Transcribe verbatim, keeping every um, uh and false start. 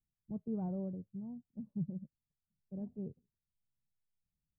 motivadores, ¿no? Creo que